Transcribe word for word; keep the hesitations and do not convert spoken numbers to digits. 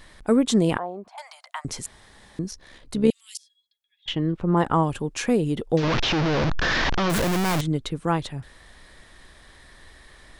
Originally, I intended anticipations to be my from my art or trade, or what you will, of an imaginative writer.